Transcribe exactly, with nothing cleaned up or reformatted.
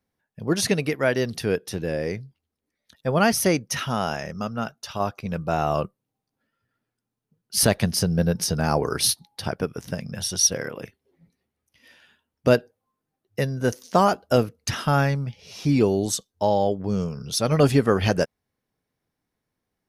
And we're just going to get right into it today. And when I say time, I'm not talking about seconds and minutes and hours type of a thing necessarily. But in the thought of time heals all wounds. I don't know if you've ever had that